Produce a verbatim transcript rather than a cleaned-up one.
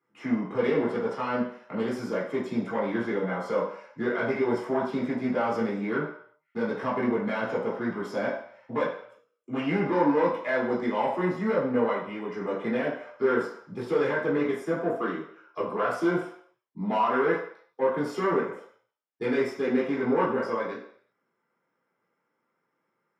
to put in, which at the time, I mean, this is like fifteen, twenty years ago now. So I think it was fourteen, fifteen thousand a year. Then the company would match up to three percent. But when you go look at what the offerings, you have no idea what you're looking at. There's so they have to make it simple for you: aggressive, moderate, or conservative. Then they they make it even more aggressive, like